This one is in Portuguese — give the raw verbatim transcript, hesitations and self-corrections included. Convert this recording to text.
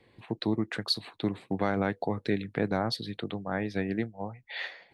No futuro, o Trunks do futuro vai lá e corta ele em pedaços e tudo mais, aí ele morre.